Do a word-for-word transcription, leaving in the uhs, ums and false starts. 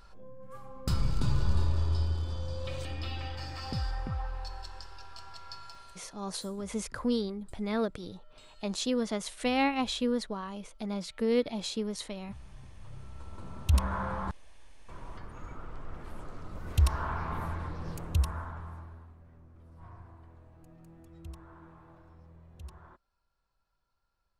This also was his queen, Penelope, and she was as fair as she was wise, and as good as she was fair.